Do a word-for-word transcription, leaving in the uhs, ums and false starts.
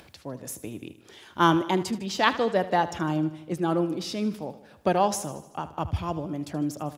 for this baby. Um, and to be shackled at that time is not only shameful, but also a, a problem in terms of